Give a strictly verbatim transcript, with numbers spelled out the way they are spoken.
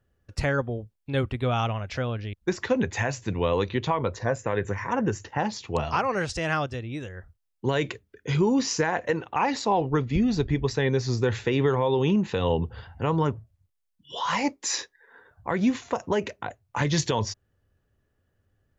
a terrible note to go out on a trilogy. This couldn't have tested well. Like, you're talking about test audience. Like, how did this test well? I don't understand how it did either. Like, who sat and I saw reviews of people saying this is their favorite Halloween film, and I'm like, what? Are you fu- like? I, I just don't.